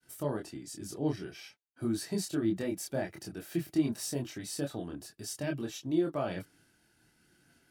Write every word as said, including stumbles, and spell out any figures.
authorities is Orgesh, whose history dates back to the fifteenth century settlement established nearby.